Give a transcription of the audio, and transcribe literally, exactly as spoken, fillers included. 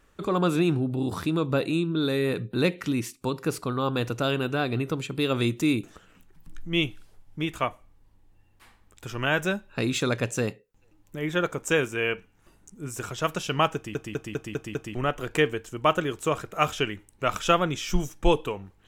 לכל המאזינים וברוכים הבאים לבלקליסט, פודקאסט קולנוע מאת אתר עין הדג. אני תום שפירא ואיתי. מי? מי איתך? אתה שומע את זה? האיש של הקצה. האיש של הקצה, זה... זה חשבת שמטתי, תמונת רכבת, ובאת לרצוח את אח שלי, ועכשיו אני שוב פה, תום.